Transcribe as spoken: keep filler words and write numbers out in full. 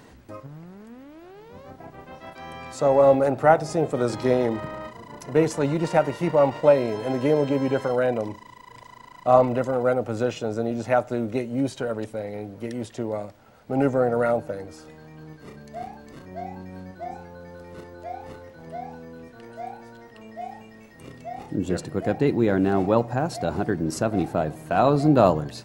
So um, in practicing for this game, basically you just have to keep on playing, and the game will give you different random, um, different random positions, and you just have to get used to everything and get used to uh, maneuvering around things. Just a quick update, we are now well past one hundred seventy-five thousand dollars.